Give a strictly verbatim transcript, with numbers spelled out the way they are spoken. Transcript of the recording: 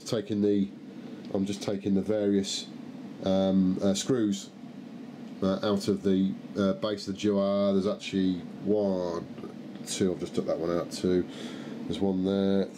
taking the I'm just taking the various um, uh, screws uh, out of the uh, base of the dual. There's actually one, two. I've just took that one out too. There's one there,